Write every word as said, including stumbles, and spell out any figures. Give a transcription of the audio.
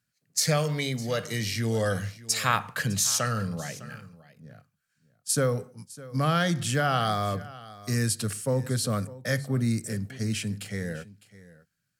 tell me what is your top concern right now. Yeah. So my job is to focus on equity in patient care